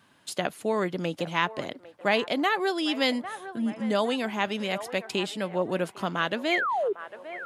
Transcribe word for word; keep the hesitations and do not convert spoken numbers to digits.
step forward to make it happen, right? And not really even knowing or having the expectation of what would have come out of it.